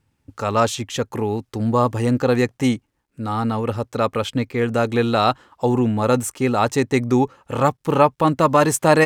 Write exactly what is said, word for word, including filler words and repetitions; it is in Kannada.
ಕಲಾ ಶಿಕ್ಷಕ್ರು ತುಂಬಾ ಭಯಂಕರ ವ್ಯಕ್ತಿ. ನಾನ್ ಅವ್ರ್ ಹತ್ರ ಪ್ರಶ್ನೆ ಕೇಳ್ದಾಗ್ಲೆಲ್ಲ ಅವ್ರು ಮರದ್ ಸ್ಕೇಲ್ ಆಚೆ ತೆಗ್ದು ರಪ್ ರಪ್ ಅಂತ ಬಾರಿಸ್ತಾರೆ.